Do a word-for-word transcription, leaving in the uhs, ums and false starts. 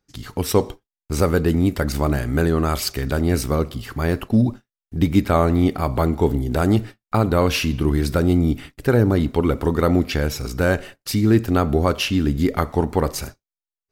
osob, zavedení tzv. Milionářské daně z velkých majetků, digitální a bankovní daň a další druhy zdanění, které mají podle programu ČSSD cílit na bohatší lidi a korporace.